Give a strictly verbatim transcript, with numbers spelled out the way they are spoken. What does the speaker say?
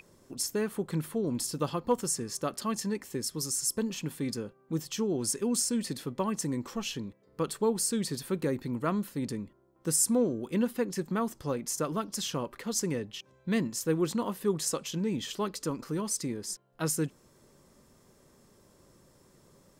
therefore conformed to the hypothesis that Titanichthys was a suspension feeder, with jaws ill-suited for biting and crushing, but well-suited for gaping ram feeding. The small, ineffective mouthplates that lacked a sharp cutting edge meant they would not have filled such a niche like Dunkleosteus, as the